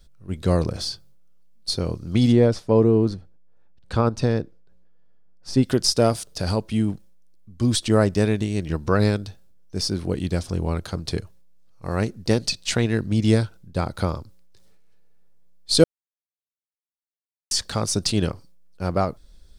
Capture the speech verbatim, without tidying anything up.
regardless. So media, photos, content, secret stuff to help you boost your identity and your brand. This is what you definitely want to come to. All right, dent trainer media dot com. So, Constantino, about